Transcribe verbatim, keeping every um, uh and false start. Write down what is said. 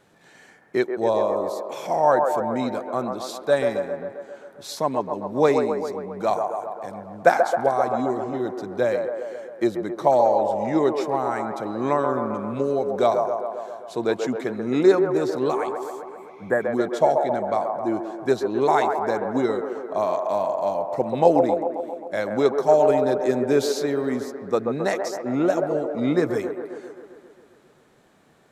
It was hard for me to understand some of the ways of God. And that's why you're here today, is because you're trying to learn more of God so that you can live this life that we're talking about, the, this life that we're uh, uh, uh, promoting. And we're calling it in this series, The Next Level Living.